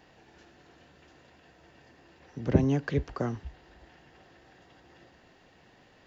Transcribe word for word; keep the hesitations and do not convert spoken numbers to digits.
броня крепка